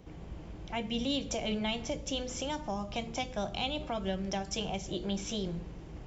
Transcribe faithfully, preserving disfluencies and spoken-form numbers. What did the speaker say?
I believe that a united Team Singapore can tackle any problem daunting as it may seem